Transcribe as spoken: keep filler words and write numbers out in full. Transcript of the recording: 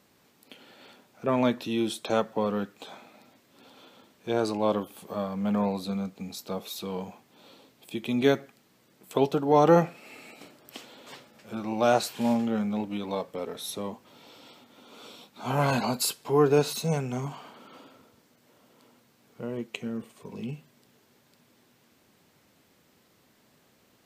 I don't like to use tap water. It, it has a lot of uh, minerals in it and stuff, so if you can get filtered water, it'll last longer and it'll be a lot better. So alright, let's pour this in now very carefully.